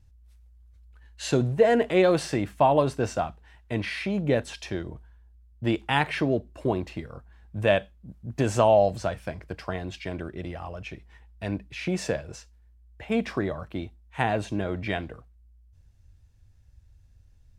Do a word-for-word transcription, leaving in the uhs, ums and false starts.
So then A O C follows this up, and she gets to the actual point here that dissolves, I think, the transgender ideology. And she says, patriarchy has no gender.